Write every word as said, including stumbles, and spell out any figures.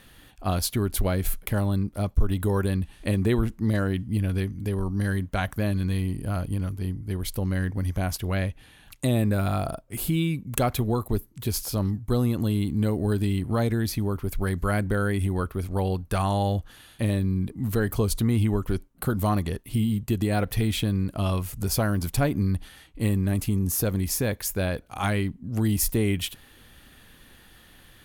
uh, Stewart's wife, Carolyn uh, Purdy Gordon, and they were married. You know, they they were married back then, and they uh, you know they they were still married when he passed away. And uh, he got to work with just some brilliantly noteworthy writers. He worked with Ray Bradbury. He worked with Roald Dahl. And very close to me, he worked with Kurt Vonnegut. He did the adaptation of The Sirens of Titan in nineteen seventy-six that I restaged.